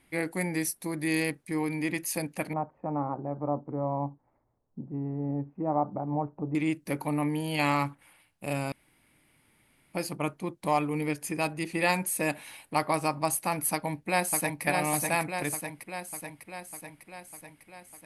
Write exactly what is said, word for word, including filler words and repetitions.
E quindi studi più indirizzo internazionale, proprio di, sia, vabbè, molto diritto, economia. Poi soprattutto all'Università di Firenze la cosa abbastanza complessa è che erano sempre